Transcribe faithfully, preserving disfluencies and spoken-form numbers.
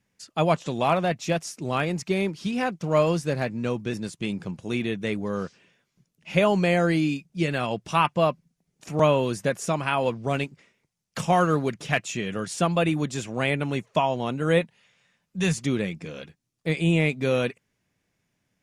I watched a lot of that Jets-Lions game. He had throws that had no business being completed. They were Hail Mary, you know, pop-up throws that somehow a running Carter would catch it or somebody would just randomly fall under it. This dude ain't good. He ain't good.